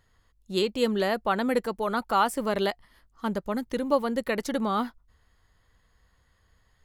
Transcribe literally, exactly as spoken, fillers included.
ஏடிஎம்ல பணம் எடுக்க போனா காசு வரல, அந்த பணம் திரும்ப வந்து கிடைச்சிடுமா?